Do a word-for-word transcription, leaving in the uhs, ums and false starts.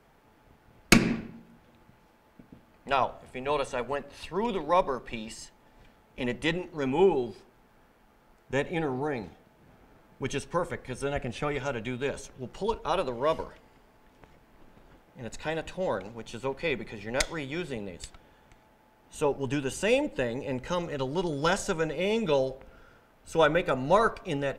Now, if you notice, I went through the rubber piece and it didn't remove that inner ring, which is perfect because then I can show you how to do this. We'll pull it out of the rubber. And it's kind of torn, which is okay because you're not reusing these. So we'll do the same thing and come at a little less of an angle so I make a mark in that